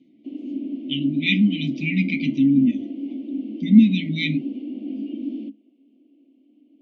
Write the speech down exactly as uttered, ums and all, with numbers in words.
El Govern electrònic a Catalunya: com avaluem